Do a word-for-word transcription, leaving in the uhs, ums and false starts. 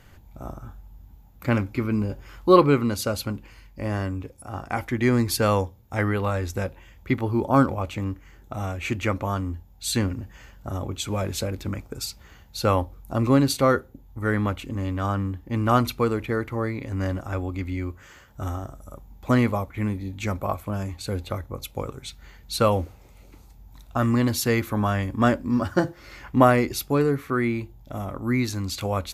uh, kind of given a little bit of an assessment. And uh, after doing so, I realized that people who aren't watching uh, should jump on soon, uh, which is why I decided to make this. So I'm going to start very much in a non in non-spoiler territory, and then I will give you uh, plenty of opportunity to jump off when I start to talk about spoilers. So I'm going to say for my my my, my spoiler-free uh, reasons to watch